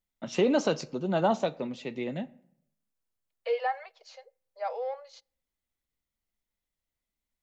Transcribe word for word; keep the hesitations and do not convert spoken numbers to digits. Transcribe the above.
Şeyi nasıl açıkladı? Neden saklamış hediyeni? Eğlenmek için. Ya o onun için